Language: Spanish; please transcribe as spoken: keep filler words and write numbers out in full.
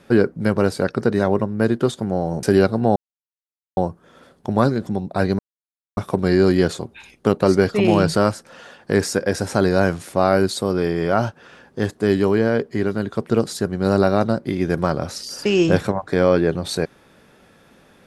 Oye, me parecía que tenía buenos méritos como sería como, como alguien, como alguien más comedido y eso. Pero tal vez como Sí, esas, ese- esa salida en falso de ah, este, yo voy a ir en helicóptero si a mí me da la gana y de malas. Es sí. como que, oye, no sé.